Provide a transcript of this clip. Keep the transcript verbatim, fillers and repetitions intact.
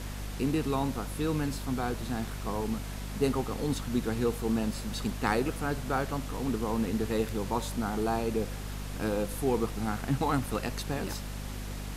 in dit land waar veel mensen van buiten zijn gekomen. Ik denk ook aan ons gebied waar heel veel mensen misschien tijdelijk vanuit het buitenland komen. Er wonen in de regio Wassenaar, Leiden, uh, Voorburg, Den Haag enorm veel expats. Ja.